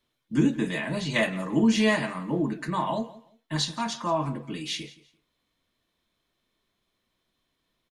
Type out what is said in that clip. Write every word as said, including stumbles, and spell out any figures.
Buertbewenners hearden in rûzje en in lûde knal en se warskôgen de polysje.